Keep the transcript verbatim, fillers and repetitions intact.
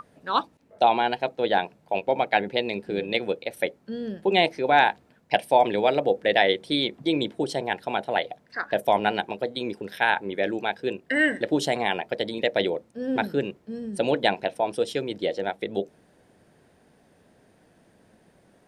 เนาะต่อมานะครับตัวอย่างของป้องกันการประเภทหนึ่งคือ network effect พูดง่ายคือว่าแพลตฟอร์มหรือว่าระบบใดๆที่ยิ่งมีผู้ใช้งานเข้ามาเท่าไหร่แพลตฟอร์มนั้นอ่ะมันก็ยิ่งมีคุณค่ามี value มากขึ้นและผู้ใช้งานอ่ะก็จะยิ่งได้ประโยชน์มากขึ้นสมมติอย่างแพลตฟอร์มโซเชียลมีเดียใช่ไหม Facebook